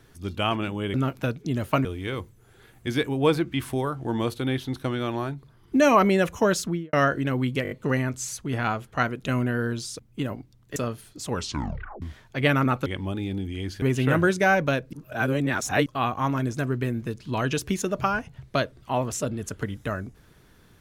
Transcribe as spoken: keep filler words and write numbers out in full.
The dominant way to not that you know fund you. Is it was it before? Were most donations coming online? No, I mean, of course we are. You know, we get grants. We have private donors. You know, it's of source. Again, I'm not the get money into the A C L raising sure. numbers guy, but I mean, yes, I, uh, online has never been the largest piece of the pie. But all of a sudden, it's a pretty darn